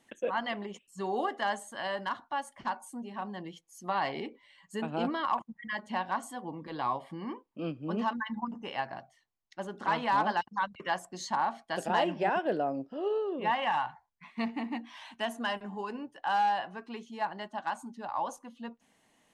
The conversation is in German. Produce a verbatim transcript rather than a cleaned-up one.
Es war nämlich so, dass äh, Nachbarskatzen, die haben nämlich zwei, sind Aha. immer auf meiner Terrasse rumgelaufen mhm. und haben meinen Hund geärgert. Also drei Aha. Jahre lang haben die das geschafft. Dass drei mein Jahre Hund, lang? Oh. Ja, ja. Dass mein Hund äh, wirklich hier an der Terrassentür ausgeflippt